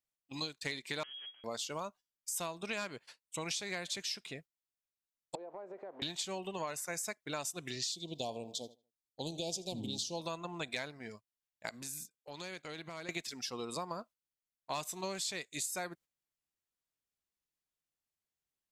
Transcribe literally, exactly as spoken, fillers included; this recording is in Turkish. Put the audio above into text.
Bunu tehlikeli başlıyor. Saldırıyor abi. Sonuçta gerçek şu ki o yapay zeka bilinçli olduğunu varsaysak bile aslında bilinçli gibi davranacak. Onun gerçekten hmm. bilinçli olduğu anlamına gelmiyor. Yani biz onu evet öyle bir hale getirmiş oluyoruz ama aslında o şey ister bir